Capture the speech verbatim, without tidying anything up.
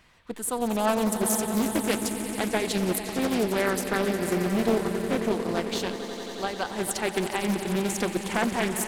With the Solomon Islands was significant, and Beijing was clearly aware Australia was in the middle of a federal election. Labor has taken aim at the minister with campaign